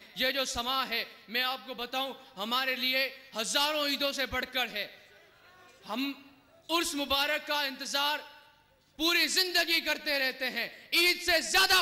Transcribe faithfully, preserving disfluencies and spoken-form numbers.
ये जो समा है, मैं आपको बताऊं, हमारे लिए हजारों ईदों से बढ़कर है। हम उर्स मुबारक का इंतजार पूरी जिंदगी करते रहते हैं। ईद से ज्यादा